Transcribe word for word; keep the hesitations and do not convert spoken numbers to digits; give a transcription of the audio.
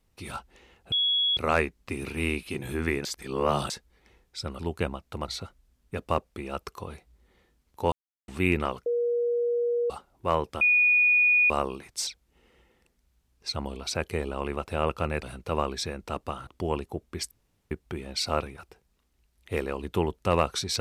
ja raitti Riikin hyvinsti laas, sanoi lukemattomassa, ja pappi jatkoi. Ko viinal valta vallits. Samoilla säkeillä olivat he alkaneet hän tavalliseen tapaan puolikuppista hyppyjen sarjat. Heille oli tullut tavaksi